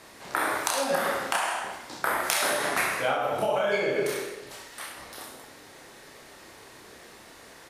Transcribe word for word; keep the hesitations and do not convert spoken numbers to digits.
Jawohl!